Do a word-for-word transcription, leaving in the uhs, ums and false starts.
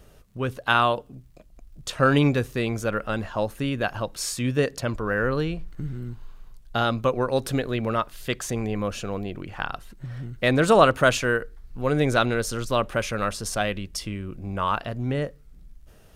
without turning to things that are unhealthy that help soothe it temporarily. Mm-hmm. Um, but we're ultimately, we're not fixing the emotional need we have. Mm-hmm. And there's a lot of pressure. One of the things I've noticed, there's a lot of pressure in our society to not admit